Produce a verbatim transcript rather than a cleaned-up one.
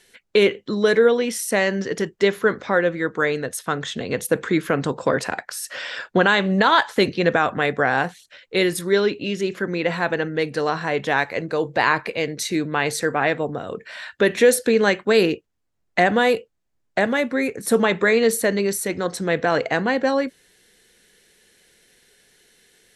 it literally sends, it's a different part of your brain that's functioning. It's the prefrontal cortex. When I'm not thinking about my breath, it is really easy for me to have an amygdala hijack and go back into my survival mode. But just being like, wait, am I, am I breathing? So my brain is sending a signal to my belly. Am I belly?